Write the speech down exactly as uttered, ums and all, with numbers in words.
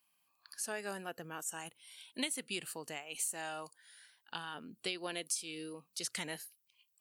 So I go and let them outside, and it's a beautiful day. So um, they wanted to just kind of